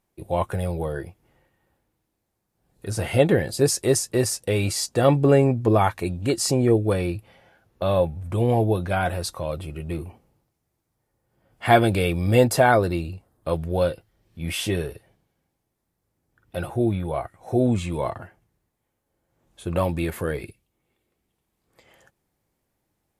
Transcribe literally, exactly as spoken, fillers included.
walking in worry. It's a hindrance. It's, it's, it's a stumbling block. It gets in your way of doing what God has called you to do. Having a mentality of what you should and who you are, whose you are. So don't be afraid.